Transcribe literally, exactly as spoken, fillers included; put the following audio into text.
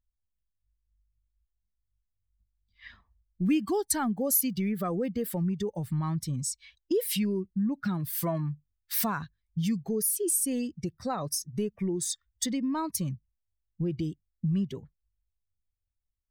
We go town go see the river wey dey for middle of mountains. If you look am from far, you go see say the clouds dey close to the mountain wey dey middle.